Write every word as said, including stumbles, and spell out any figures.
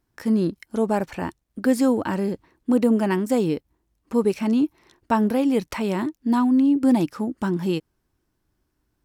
खोनि रबारफ्रा गोजौ आरो मोदोम गोनां जायो, बबेखानि बांद्राय लिरथाइआ नाउनि बोनायखौ बांहोयो।